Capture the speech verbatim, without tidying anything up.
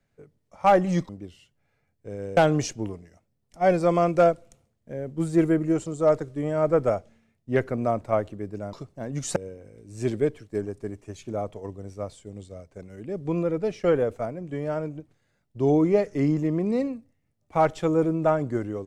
hali yük bir e, gelmiş bulunuyor. Aynı zamanda e, bu zirve biliyorsunuz artık dünyada da yakından takip edilen yani yüksek e, zirve Türk Devletleri Teşkilatı organizasyonu zaten öyle. Bunları da şöyle efendim dünyanın doğuya eğiliminin parçalarından görüyorlar.